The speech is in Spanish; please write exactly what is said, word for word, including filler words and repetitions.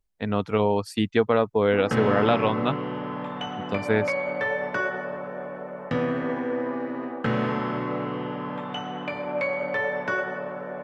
en otro sitio para poder asegurar la ronda. Entonces,